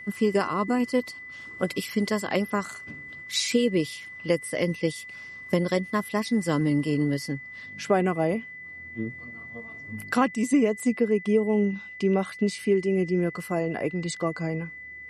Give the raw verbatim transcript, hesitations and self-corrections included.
viel gearbeitet und ich finde das einfach schäbig letztendlich, wenn Rentner Flaschen sammeln gehen müssen. Schweinerei. Hm. Gerade diese jetzige Regierung, die macht nicht viele Dinge, die mir gefallen, eigentlich gar keine.